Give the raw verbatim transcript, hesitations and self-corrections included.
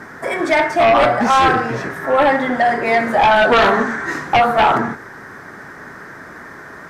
Inject him with um, four hundred milligrams of, um, of rum.